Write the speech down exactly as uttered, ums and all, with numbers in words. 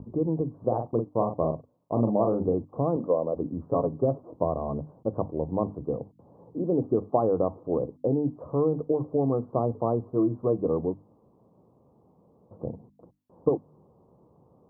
didn't exactly crop up on the modern-day crime drama that you shot a guest spot on a couple of months ago. Even if you're fired up for it, any current or former sci-fi series regular will... But